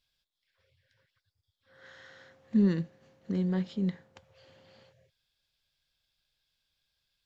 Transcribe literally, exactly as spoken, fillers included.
Mm, me imagino.